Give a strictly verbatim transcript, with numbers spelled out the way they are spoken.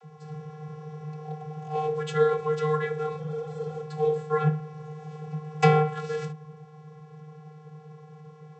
uh, which are a majority of them twelfth fret.